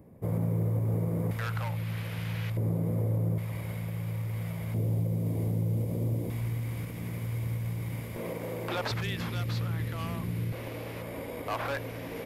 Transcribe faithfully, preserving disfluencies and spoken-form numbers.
Circle. Flap speed, flaps, car. Parfait.